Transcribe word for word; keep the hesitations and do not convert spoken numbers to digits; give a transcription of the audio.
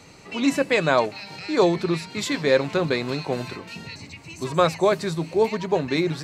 Polícia Penal e outros estiveram também no encontro. Os mascotes do Corpo de Bombeiros